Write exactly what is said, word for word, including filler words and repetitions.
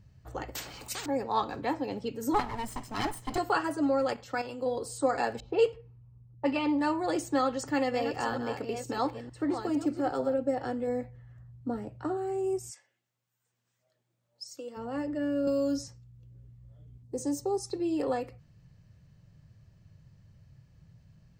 Like, it's not very long. I'm definitely gonna keep this on in six months. The toe foot has a more like triangle sort of shape. Again, no really smell, just kind of a uh, makeup-y smell. So we're just going to put a little bit under my eyes. See how that goes. This is supposed to be like